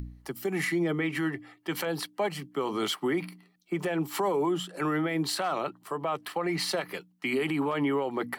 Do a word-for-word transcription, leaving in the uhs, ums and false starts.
to finishing a major defense budget bill this week. He then froze and remained silent for about twenty seconds. The eighty-one-year-old McConnell